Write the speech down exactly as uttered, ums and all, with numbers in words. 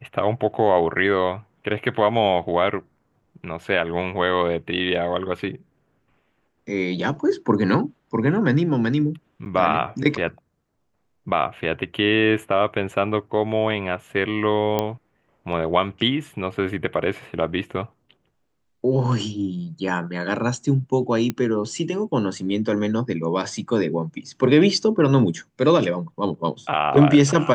Estaba un poco aburrido. ¿Crees que podamos jugar, no sé, algún juego de trivia o algo así? Eh, ya pues, ¿por qué no? ¿Por qué no? Me animo, me animo. Dale. Va, ¿De qué? fíjate, va, fíjate que estaba pensando cómo en hacerlo como de One Piece. No sé si te parece, si lo has visto. Uy, ya, me agarraste un poco ahí, pero sí tengo conocimiento al menos de lo básico de One Piece. Porque he visto, pero no mucho. Pero dale, vamos, vamos, vamos. Ah, Tú va, empieza entonces.